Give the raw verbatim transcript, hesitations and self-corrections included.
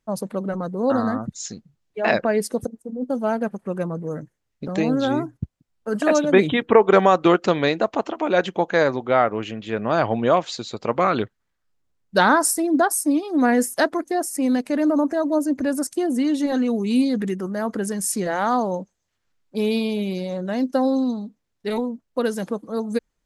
Não, sou programadora, né? Ah, sim. E é um É, país que oferece muita vaga para programador. Então, já entendi. tô de É, se olho bem ali. que programador também dá para trabalhar de qualquer lugar hoje em dia, não é? Home office o seu trabalho? Dá sim, dá sim, mas é porque assim, né? Querendo ou não, tem algumas empresas que exigem ali o híbrido, né? O presencial. E, né? Então, eu, por exemplo, eu